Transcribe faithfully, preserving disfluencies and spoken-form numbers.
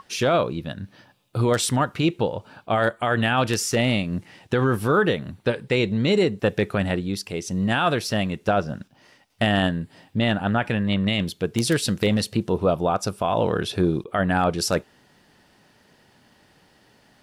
show even, who are smart people, are are now just saying, they're reverting. That they admitted that Bitcoin had a use case, and now they're saying it doesn't. And man, I'm not going to name names, but these are some famous people who have lots of followers who are now just like,